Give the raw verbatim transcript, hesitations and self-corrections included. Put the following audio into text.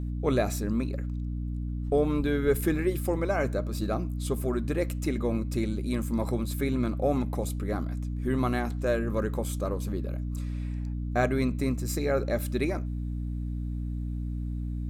och läser mer. Om du fyller i formuläret där på sidan så får du direkt tillgång till informationsfilmen om kostprogrammet. Hur man äter, vad det kostar och så vidare. Är du inte intresserad efter det